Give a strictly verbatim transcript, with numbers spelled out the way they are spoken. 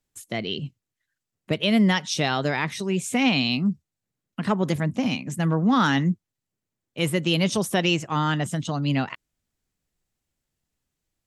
study. But in a nutshell, they're actually saying a couple different things. Number one is that the initial studies on essential amino